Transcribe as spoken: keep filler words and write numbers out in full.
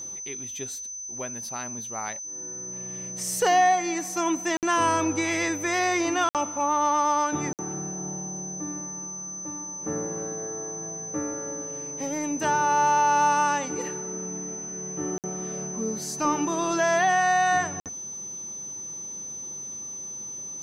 It was just when the time was right. Say something, I'm giving up on you. And I will stumble and